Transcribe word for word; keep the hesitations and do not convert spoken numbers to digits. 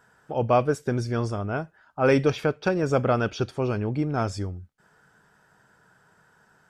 obawy z tym związane, ale i doświadczenie zabrane przy tworzeniu gimnazjum